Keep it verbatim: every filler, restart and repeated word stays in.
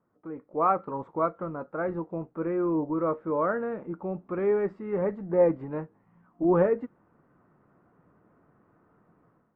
Play quatro, uns quatro anos atrás, eu comprei o God of War, né? E comprei esse Red Dead, né? O Red